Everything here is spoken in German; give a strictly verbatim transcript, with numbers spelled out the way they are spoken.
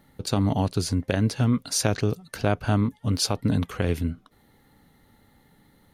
Bedeutsame Orte sind Bentham, Settle, Clapham und Sutton in Craven.